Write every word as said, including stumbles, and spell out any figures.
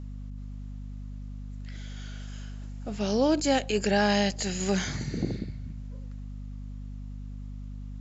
володя играет в